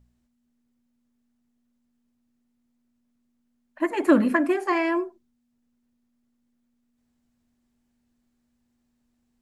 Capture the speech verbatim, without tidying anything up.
Thế thì thử đi Phan Thiết xem.